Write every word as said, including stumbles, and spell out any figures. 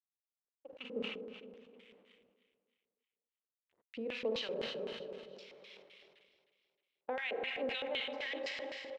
Beautiful children. All right, go ahead.